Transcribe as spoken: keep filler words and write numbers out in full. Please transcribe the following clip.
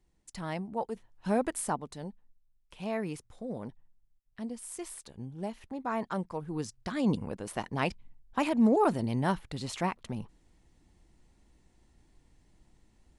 This time, what with Herbert Subaltern, Carey's pawn, and a cistern left me by an uncle who was dining with us that night, I had more than enough to distract me.